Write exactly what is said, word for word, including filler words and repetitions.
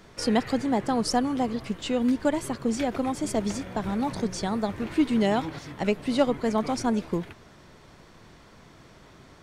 Ce mercredi matin au Salon de l'Agriculture, Nicolas Sarkozy a commencé sa visite par un entretien d'un peu plus d'une heure avec plusieurs représentants syndicaux.